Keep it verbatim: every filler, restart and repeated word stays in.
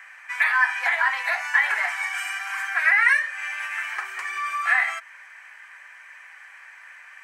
I need it. I need it. Alright.